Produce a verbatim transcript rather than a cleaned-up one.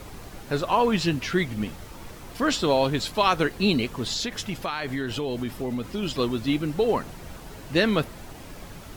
has always intrigued me. First of all, his father Enoch was sixty-five years old before Methuselah was even born. Then